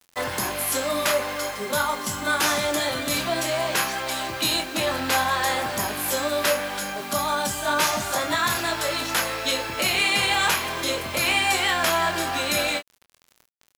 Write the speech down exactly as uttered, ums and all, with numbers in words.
Du brauchst meine Liebe nicht, gib mir mein Herz zurück, bevor es auseinanderbricht. Je eher, je eher du gehst.